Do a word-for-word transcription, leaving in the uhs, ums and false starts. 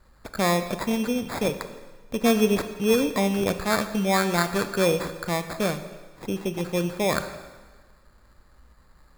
called attendant six, because it is you and the apparently now elaborate grace called sin. See figure forty-four.